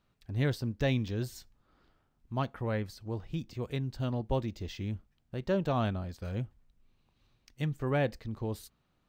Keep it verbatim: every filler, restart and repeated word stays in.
And here are some dangers. Microwaves will heat your internal body tissue. They don't ionize though. Infrared can cause